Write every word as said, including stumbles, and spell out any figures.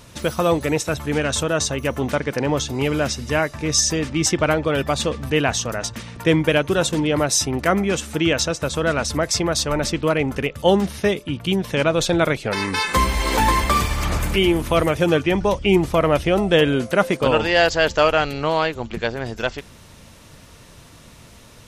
Despejado, aunque en estas primeras horas hay que apuntar que tenemos nieblas ya que se disiparán con el paso de las horas. Temperaturas un día más sin cambios, frías a estas horas, las máximas se van a situar entre once y quince grados en la región. Información del tiempo, información del tráfico. Buenos días, a esta hora no hay complicaciones de tráfico.